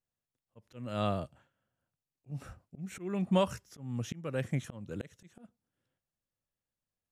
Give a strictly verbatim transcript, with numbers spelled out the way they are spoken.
Habe dann eine Um- Umschulung gemacht zum Maschinenbautechniker und Elektriker.